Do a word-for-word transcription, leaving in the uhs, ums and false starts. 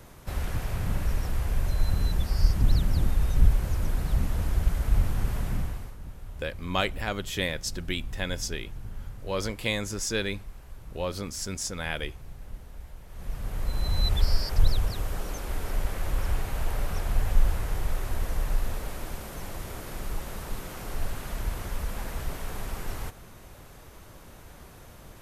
that might have a chance to beat Tennessee. Wasn't Kansas City, wasn't Cincinnati.